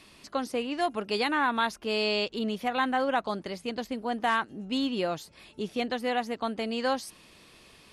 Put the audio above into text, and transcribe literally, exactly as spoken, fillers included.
conseguido, porque ya nada más que iniciar la andadura con trescientos cincuenta vídeos y cientos de horas de contenidos